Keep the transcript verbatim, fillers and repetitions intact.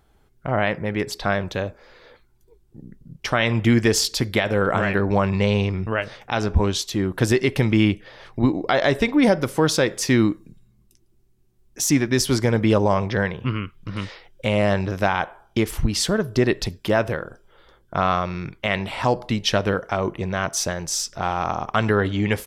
all right, maybe it's time to try and do this together right. under one name, right? As opposed to, because it, it can be, we, I, I think we had the foresight to see that this was going to be a long journey, mm-hmm, mm-hmm. and that if we sort of did it together um, and helped each other out in that sense uh, under a unified